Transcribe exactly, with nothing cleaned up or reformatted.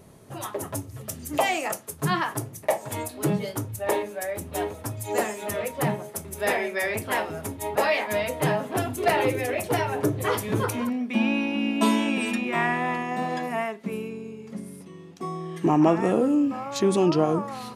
Come on. There you go. Uh-huh. Which is very, very clever. Very, very clever. Very, very clever. Very, very clever. Very, very clever. You can be at peace. My mother, she was on drugs.